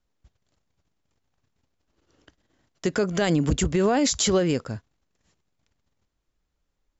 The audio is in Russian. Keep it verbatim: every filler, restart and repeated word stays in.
ты когда-нибудь убиваешь человека